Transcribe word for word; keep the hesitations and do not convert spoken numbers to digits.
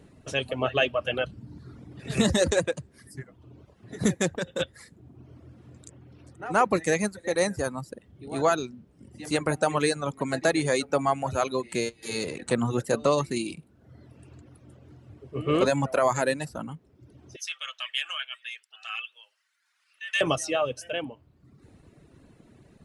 Va a ser el que más like va a tener. Sí. No, porque dejen sugerencias, no sé. Igual, siempre estamos leyendo los comentarios y ahí tomamos algo que, que, que nos guste a todos y uh-huh. podemos trabajar en eso, ¿no? Sí, sí, pero también no van a pedir puta algo demasiado extremo.